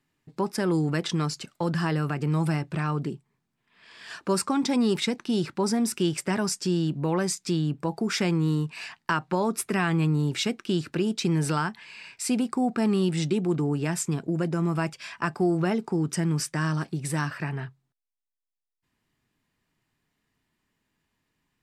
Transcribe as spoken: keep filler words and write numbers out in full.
po celú večnosť odhaľovať nové pravdy. Po skončení všetkých pozemských starostí, bolestí, pokušení a po odstránení všetkých príčin zla si vykúpení vždy budú jasne uvedomovať, akú veľkú cenu stála ich záchrana.